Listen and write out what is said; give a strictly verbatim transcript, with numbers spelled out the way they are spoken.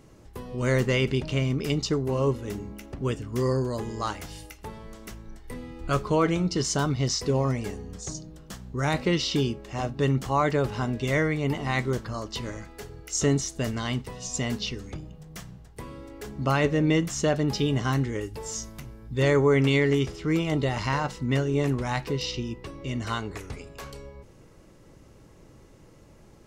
where they became interwoven with rural life. According to some historians, Raka sheep have been part of Hungarian agriculture since the ninth century. By the mid seventeen hundreds, there were nearly three and a half million Raka sheep in Hungary.